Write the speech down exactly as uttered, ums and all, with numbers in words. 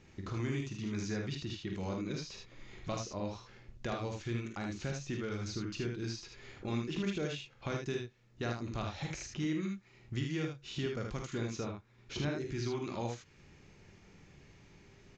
Community, die mir sehr wichtig geworden ist, was auch daraufhin ein Festival resultiert ist. Und ich möchte euch heute ja ein paar Hacks geben, wie wir hier bei Podfluencer schnell Episoden auf